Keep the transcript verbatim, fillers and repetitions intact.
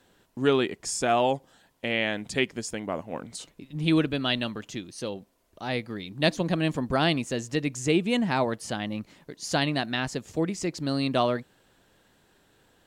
really excel and take this thing by the horns. He would have been my number two, so I agree. Next one coming in from Brian. He says, did Xavier Howard signing, or signing that massive forty-six million dollars